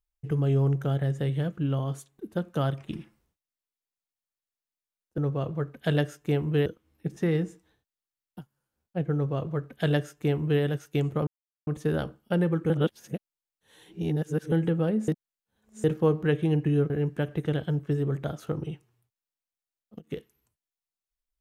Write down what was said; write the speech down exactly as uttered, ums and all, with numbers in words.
into my own car as I have lost the car key. I don't know what, what Alex came where it says. I don't know what, what Alex came where Alex came from. It says I'm unable to understand in a single device, therefore breaking into your impractical and unfeasible task for me. Okay.